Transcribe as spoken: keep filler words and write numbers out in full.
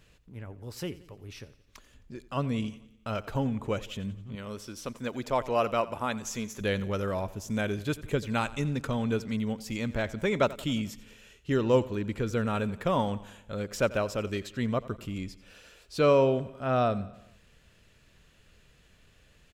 you know, we'll see, but we should. On the uh, cone question, mm-hmm. you know, this is something that we talked a lot about behind the scenes today in the weather office, and that is just because you're not in the cone doesn't mean you won't see impacts. I'm thinking about the Keys here locally because they're not in the cone, uh, except outside of the extreme upper Keys. So, um,